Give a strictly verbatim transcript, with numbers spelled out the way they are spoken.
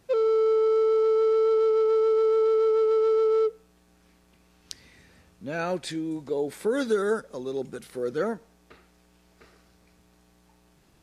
Now to go further, a little bit further,